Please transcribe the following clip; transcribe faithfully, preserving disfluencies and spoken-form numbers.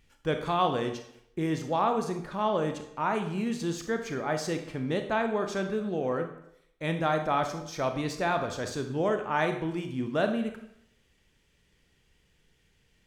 the college is while I was in college, I used the scripture. I said, commit thy works unto the Lord, and thy doctrine shall be established. I said, Lord, I believe you. Let me to